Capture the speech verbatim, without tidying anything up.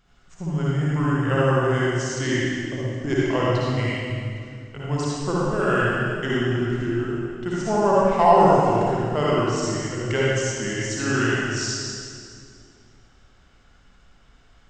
from the neighboring Arrowhead State a bit untamed, and was preparing, it would appear, to form a powerful confederacy against the Assyrians.